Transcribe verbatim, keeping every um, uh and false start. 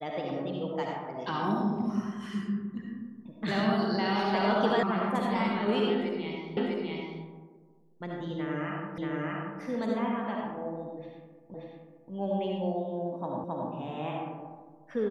แล้วแต่ยังไม่ได้มีโอกาสไปเลยอ๋อแล้วแล้วแต่ก็คิดว่าหลังจากนั้นอุ้ยเป็นไงเป็นไงมันดีนะนะคือมันได้มาแบบงงงงในงงงงของของแท้คือ